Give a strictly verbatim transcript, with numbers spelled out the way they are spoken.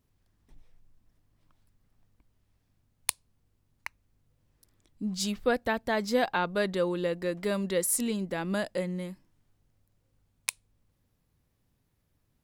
Dzi ƒe tata dze abe ɖe wòle gegem ɖe silinda me ene.